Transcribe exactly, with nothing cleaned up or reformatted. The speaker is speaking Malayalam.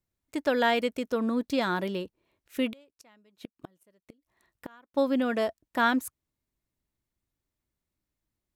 ആയിരത്തിതൊള്ളായിരത്തിതൊണ്ണൂറ്റിയാറിലെ ഫിഡെ ചാമ്പ്യൻഷിപ്പ് മത്സരത്തിൽ കാർപോവിനോട് കാംസ്കി